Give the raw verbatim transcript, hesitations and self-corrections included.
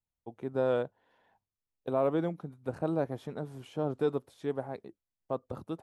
وكده. العربية دي ممكن تدخلك عشرين ألف في الشهر، تقدر تشتري بيها حاجة. فالتخطيط